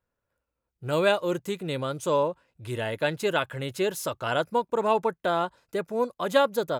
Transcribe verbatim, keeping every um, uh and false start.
नव्या अर्थीक नेमांचो गिरायकांचे राखणेचेर सकारात्मक प्रभाव पडटा तें पळोवन अजाप जाता.